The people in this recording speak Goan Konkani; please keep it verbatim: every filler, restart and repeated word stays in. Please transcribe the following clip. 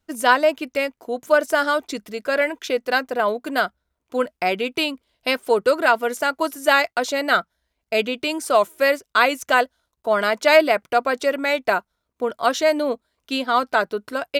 जालें कितें खूब वर्सां हांव चित्रीकरण क्षेत्रांत रावूंक ना पूण एडिटींग हें फोटोग्राफर्सांकूच जाय अशें ना एडिटींग सॉफ्टवॅर्स आयज काल कोणाच्याय लॅपटॉपाचेर मेळटा पूण अशें न्हू की हांव तातूंतलो एक